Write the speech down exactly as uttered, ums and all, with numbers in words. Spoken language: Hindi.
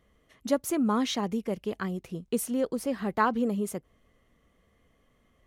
जब से माँ शादी करके आई थी, इसलिए उसे हटा भी नहीं सकती।